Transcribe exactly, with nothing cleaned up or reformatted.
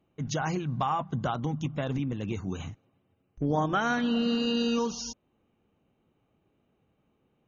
जाहिल बाप दादों की पैरवी में लगे हुए हैं।